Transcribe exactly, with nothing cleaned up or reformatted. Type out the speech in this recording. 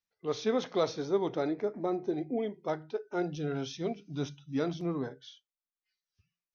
Les seves classes de botànica van tenir un impacte en generacions d'estudiants noruecs.